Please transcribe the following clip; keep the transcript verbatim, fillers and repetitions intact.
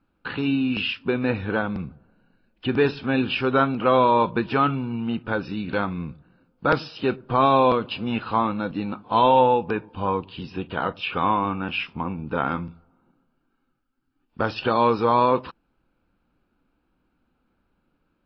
خویش به مهرم که بسمل شدن را به جان میپذیرم. بس که پاک میخواند این آب پاکیزه که عطشانش ماندم. بس که آزاد